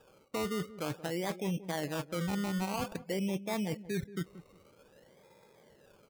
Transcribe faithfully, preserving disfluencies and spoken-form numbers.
Poruzko saiakuntza gastronomikoak benetan existitzen.